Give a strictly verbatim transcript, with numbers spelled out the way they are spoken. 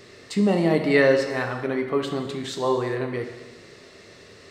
Too many ideas, and I'm going to be posting them too slowly. They're going to be